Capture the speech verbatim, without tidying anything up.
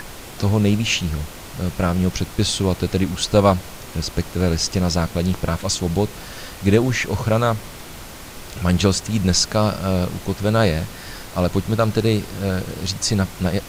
toho nejvyššího právního předpisu, a to je tedy ústava, respektive Listina základních práv a svobod, kde už ochrana manželství dneska ukotvena je, ale pojďme tam tedy říci na, na